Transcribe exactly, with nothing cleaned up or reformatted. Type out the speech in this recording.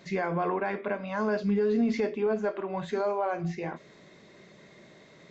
Valorar i premiar les millors iniciatives de promoció del valencià.